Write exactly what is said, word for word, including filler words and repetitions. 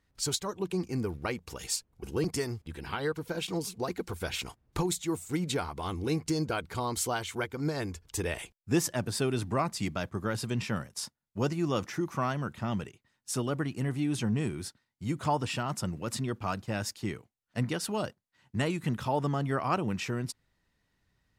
So start looking in the right place. With LinkedIn, you can hire professionals like a professional. Post your free job on linkedin dot com slash recommend today. This episode is brought to you by Progressive Insurance. Whether you love true crime or comedy, celebrity interviews or news, you call the shots on what's in your podcast queue. And guess what? Now you can call them on your auto insurance.